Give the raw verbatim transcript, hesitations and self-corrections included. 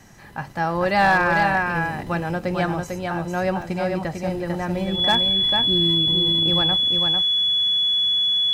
Hasta ahora, Hasta ahora eh, bueno, no teníamos, bueno, no, teníamos no habíamos tenido no habíamos invitación, tenido invitación de una médica, de una médica y, y, y bueno, y bueno.